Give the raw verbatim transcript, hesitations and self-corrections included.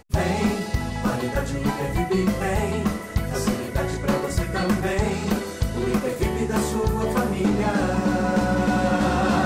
Vem, qualidade Hipervip tem, facilidade pra você também. O Hipervip da sua família.